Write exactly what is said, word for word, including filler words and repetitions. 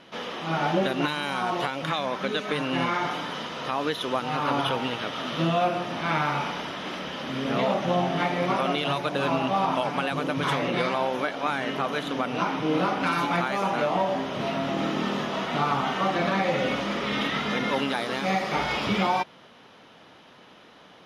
ด้านหน้าทางเข้าก็จะเป็นท้าวเวสสุวรรณครับท่านผู้ชมนี่ครับแล้วตอนนี้เราก็เดินออกมาแล้วก็ท่านผู้ชมเดี๋ยวเราแวะไหว้ท้าวเวสสุวรรณสุดท้ายครับเป็นองค์ใหญ่แล้ว